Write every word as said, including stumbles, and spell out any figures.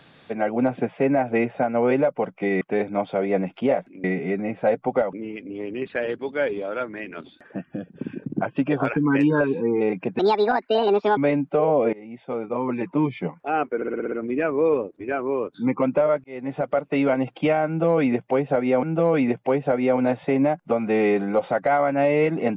en algunas escenas de esa novela porque ustedes no sabían esquiar. En esa época... Ni, ni en esa época y ahora menos. Así que José María, eh, que tenía bigote en ese momento, eh, hizo de doble tuyo. Ah, pero, pero, pero mirá vos, mirá vos. Me contaba que en esa parte iban esquiando y después había un y después había una escena donde lo sacaban a él.